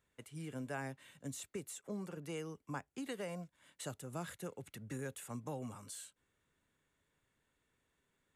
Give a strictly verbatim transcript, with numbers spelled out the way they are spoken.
Hier en daar een spits onderdeel, maar iedereen zat te wachten op de beurt van Bomans.